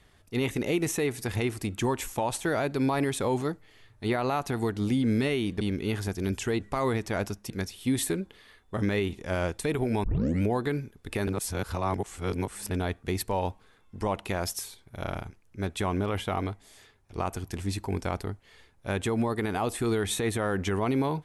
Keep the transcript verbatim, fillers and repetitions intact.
In negentien eenenzeventig hevelt hij George Foster uit de minors over. Een jaar later wordt Lee May de team ingezet in een trade power hitter uit het team met Houston, waarmee uh, tweede honkman Morgan, bekend als uh, Galam of uh, Thursday Night Baseball broadcast uh, met John Miller samen, latere televisiecommentator. Uh, Joe Morgan en outfielder Cesar Geronimo